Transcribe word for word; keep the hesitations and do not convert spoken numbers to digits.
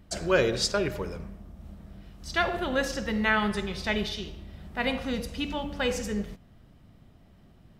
way to study for them? Start with a list of the nouns in your study sheet. That includes people, places, and